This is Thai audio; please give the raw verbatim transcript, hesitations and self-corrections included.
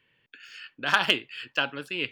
ได้จัดมาสิ